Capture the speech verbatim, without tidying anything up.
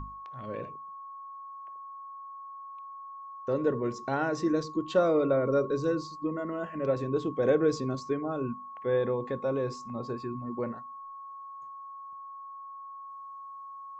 A ver. Thunderbolts. Ah, sí la he escuchado, la verdad. Esa es de una nueva generación de superhéroes, si no estoy mal. Pero ¿qué tal es? No sé si es muy buena.